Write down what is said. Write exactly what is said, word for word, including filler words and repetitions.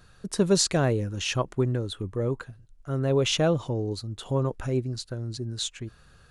To Vizcaya, the shop windows were broken, and there were shell holes and torn-up paving stones in the street.